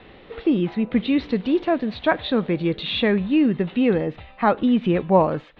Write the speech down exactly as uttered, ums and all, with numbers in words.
Please, we produced a detailed instructional video to show you, the viewers, how easy it was.